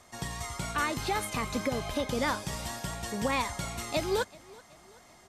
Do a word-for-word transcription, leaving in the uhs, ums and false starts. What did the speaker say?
I just have to go pick it up. Well, it looks...